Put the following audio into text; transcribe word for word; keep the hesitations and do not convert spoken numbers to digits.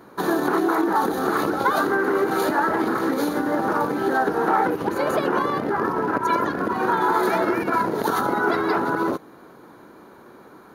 실시간